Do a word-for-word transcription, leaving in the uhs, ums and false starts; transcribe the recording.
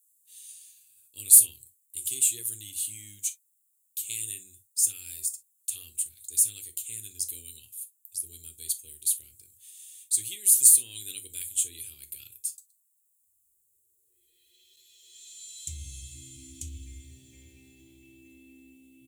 on a song, in case you ever need huge cannon-sized tom tracks. They sound like a cannon is going off, is the way my bass player described them. So here's the song, then I'll go back and show you how I got it.